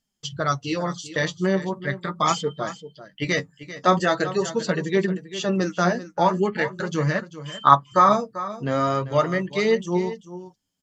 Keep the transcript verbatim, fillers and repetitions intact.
करा के और टेस्ट में वो ट्रैक्टर पास होता है, ठीक है, तब जाकर के उसको सर्टिफिकेशन मिलता है और वो ट्रैक्टर जो है आपका गवर्नमेंट के जो